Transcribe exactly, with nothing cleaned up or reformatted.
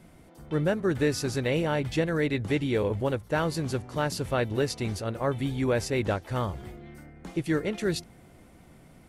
Remember, this is an A I-generated video of one of thousands of classified listings on R V U S A dot com. If you're interested